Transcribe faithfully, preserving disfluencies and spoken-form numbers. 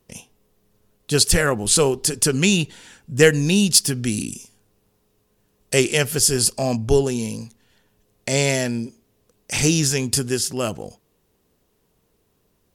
Just terrible. So to, to me, there needs to be a emphasis on bullying and hazing to this level.